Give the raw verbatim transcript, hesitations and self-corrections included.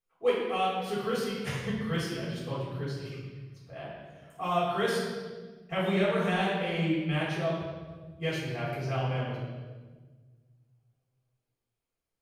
Wait, uh, so Chrissy, Chrissy, I just called you Christy. It's bad. Uh, Chris, have we ever had a matchup? Yes, we have, because Alabama.